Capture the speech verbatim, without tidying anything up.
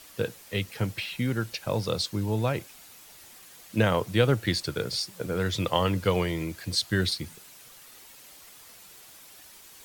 that a computer tells us we will like. Now, the other piece to this, there's an ongoing conspiracy